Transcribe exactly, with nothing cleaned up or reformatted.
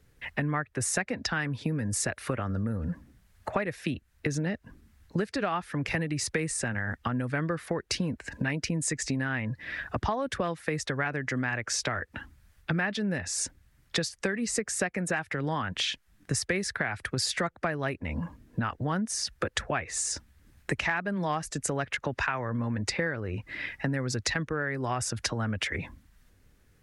and marked the second time humans set foot on the moon. Quite a feat, isn't it? Lifted off from Kennedy Space Center on November fourteenth, nineteen sixty-nine, Apollo twelve faced a rather dramatic start. Imagine this. Just thirty-six seconds after launch, the spacecraft was struck by lightning, not once, but twice. The cabin lost its electrical power momentarily, and there was a temporary loss of telemetry.